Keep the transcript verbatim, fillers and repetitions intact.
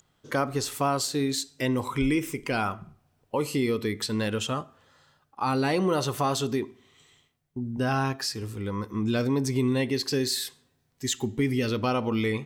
κάποιες φάσεις ενοχλήθηκα, όχι ότι ξενέρωσα, αλλά ήμουνα σε φάση ότι εντάξει ρε φίλε, δηλαδή με τις γυναίκες ξέρεις, τις σκουπίδιαζε πάρα πολύ